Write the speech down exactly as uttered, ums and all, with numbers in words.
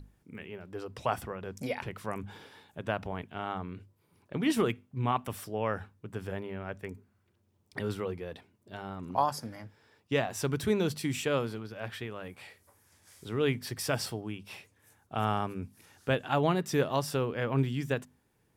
you know, there's a plethora to yeah. pick from at that point. Um, and we just really mopped the floor with the venue. I think it was really good. Um, awesome, man. Yeah. So between those two shows, it was actually like it was a really successful week. Um, but I wanted to also I wanted to use that